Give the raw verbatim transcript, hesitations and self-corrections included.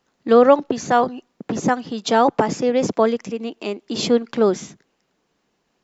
Lorong Pisang Pisang Hijau, Pasir Ris Polyclinic and Yishun Close